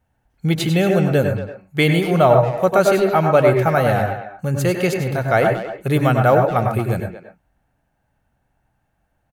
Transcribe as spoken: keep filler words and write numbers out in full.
मिथिनो मोन्दों बेनि उनाव फटाशिल आमबारि थानाया मोनसे केसनि थाखाय रिमान्डआव लांफैगोन।